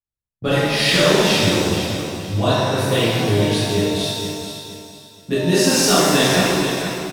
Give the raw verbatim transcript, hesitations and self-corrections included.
But it shows you what the fake news is. This is something